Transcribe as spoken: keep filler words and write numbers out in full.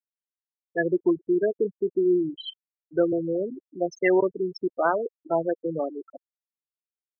L'agricultura constituïx, de moment, la seua principal base econòmica.